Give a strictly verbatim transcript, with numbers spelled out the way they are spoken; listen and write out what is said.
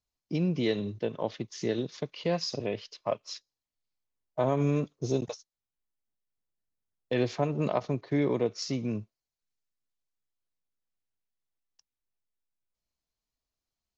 Indien denn offiziell Verkehrsrecht hat? Ähm, sind das Elefanten, Affen, Kühe oder Ziegen?